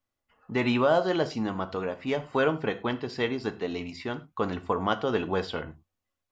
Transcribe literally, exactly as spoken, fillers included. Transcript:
Derivadas de la cinematografía fueron frecuentes series de televisión con el formato del western.